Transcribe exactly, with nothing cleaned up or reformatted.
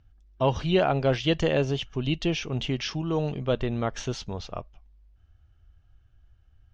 Auch hier engagierte er sich politisch und hielt Schulungen über den Marxismus ab.